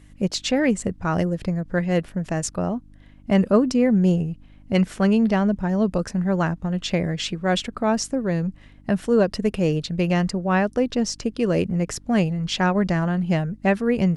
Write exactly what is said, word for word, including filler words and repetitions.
"It's Cherry," said Polly, lifting up her head from Fesquel. "And oh dear me!" And flinging down the pile of books in her lap on a chair, she rushed across the room and flew up to the cage and began to wildly gesticulate and explain and shower down on him every